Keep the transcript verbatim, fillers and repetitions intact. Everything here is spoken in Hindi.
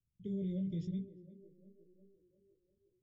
टू और इवन केसरी।